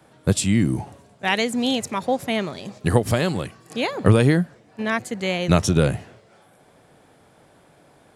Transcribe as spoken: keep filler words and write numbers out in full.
That's you. That is me. It's my whole family. Your whole family? Yeah. Are they here? Not today. Not today.